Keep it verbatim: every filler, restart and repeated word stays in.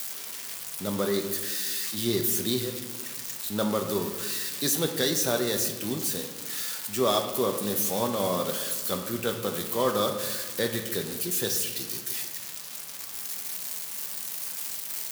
Number एक, ये free है। नंबर दो, इसमें कई सारे ऐसे टूल्स हैं जो आपको अपने फ़ोन और कंप्यूटर पर रिकॉर्ड और एडिट करने की फैसिलिटी देते हैं।